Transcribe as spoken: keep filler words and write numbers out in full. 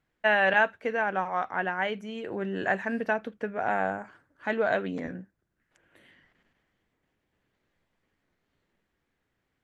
راب كده على ع- على عادي، والالحان بتاعته بتبقى حلوة قوي يعني.